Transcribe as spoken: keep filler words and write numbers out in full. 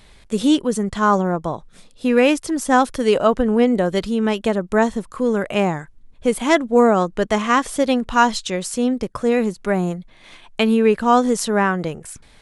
The heat was intolerable. He raised himself to the open window that he might get a breath of cooler air. His head whirled, but the half-sitting posture seemed to clear his brain, and he recalled his surroundings.